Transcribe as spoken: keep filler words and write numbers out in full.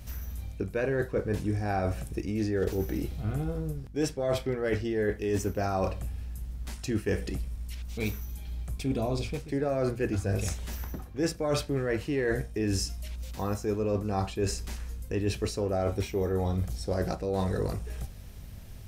The better equipment you have, the easier it will be. Oh. This bar spoon right here is about two fifty. Wait, two dollars and fifty? Two dollars and fifty cents. Okay. This bar spoon right here is honestly a little obnoxious. They just were sold out of the shorter one, so I got the longer one.